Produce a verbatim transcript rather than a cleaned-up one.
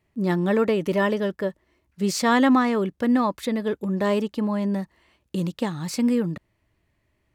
ഞങ്ങളുടെ എതിരാളികൾക്ക് വിശാലമായ ഉൽപ്പന്ന ഓപ്ഷനുകൾ ഉണ്ടായിരിക്കുമോയെന്ന് എനിക്ക് ആശങ്കയുണ്ട്.